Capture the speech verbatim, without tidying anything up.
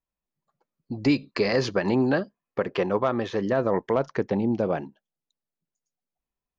Dic que és benigna perquè no va més enllà del plat que tenim davant.